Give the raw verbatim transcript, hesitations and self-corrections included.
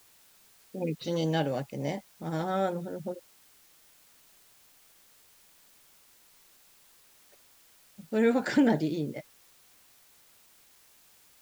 法律になるわけね。ああ、なるほど。それはかなりいいね。